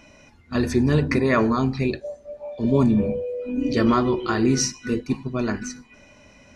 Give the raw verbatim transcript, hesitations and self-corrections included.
Al final crea un ángel homónimo, llamado Alice de tipo balance.